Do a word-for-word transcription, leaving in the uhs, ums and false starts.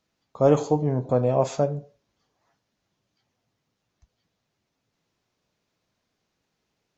کار خوبی میکنی، آفرین.